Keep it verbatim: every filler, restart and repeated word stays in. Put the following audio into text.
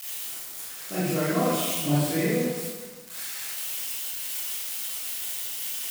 Thank you very much. Nice to see you.